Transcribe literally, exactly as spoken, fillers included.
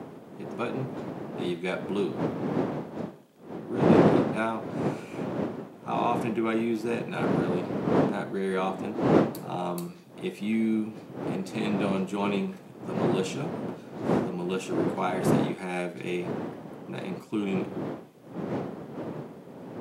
hit the button, and you've got blue. Really neat. Now, how often do I use that? Not really, not very often. Um, if you intend on joining the militia, the militia requires that you have a, including